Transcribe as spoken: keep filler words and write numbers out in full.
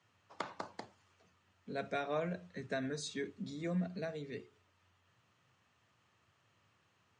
La parole est à Monsieur Guillaume Larrivé.